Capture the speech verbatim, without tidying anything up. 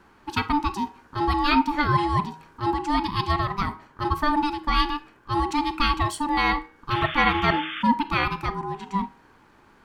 Capan tati omo ñanti ha o yoodi omo jooɗi e jolorgal omo fawndiri koyɗe omo jogi kaytal surnal omo tara ngam humpitaade kabaruuji joni